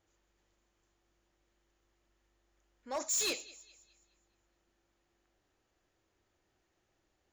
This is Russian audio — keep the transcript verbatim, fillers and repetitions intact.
молчи